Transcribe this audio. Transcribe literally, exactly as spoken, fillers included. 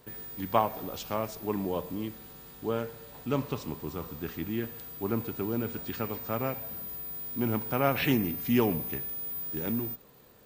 لبعض الأشخاص والمواطنين، ولم تصمت وزارة الداخلية ولم تتوانى في اتخاذ القرار، منهم قرار حيني في يوم كان، لأنه